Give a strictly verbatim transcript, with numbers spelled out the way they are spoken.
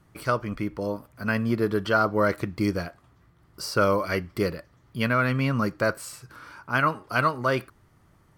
helping people, and I needed a job where I could do that. So I did it. You know what I mean? Like that's, I don't, I don't like